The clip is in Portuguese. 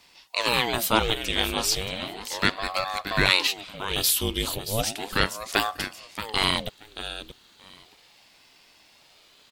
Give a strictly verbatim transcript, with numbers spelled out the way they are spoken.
E da mesma forma que tivemos nossos mais, mais tudo e robusto,